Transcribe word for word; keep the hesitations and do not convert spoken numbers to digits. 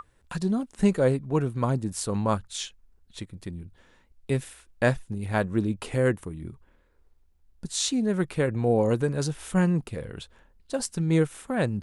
I do not think I would have minded so much, she continued, if Ethne had really cared for you. But she never cared more than as a friend cares, just a mere friend,